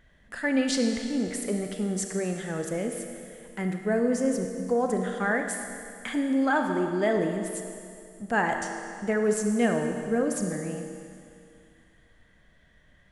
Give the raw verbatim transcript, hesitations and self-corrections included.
carnation pinks in the king's greenhouses, and roses with golden hearts, and lovely lilies. But there was no rosemary.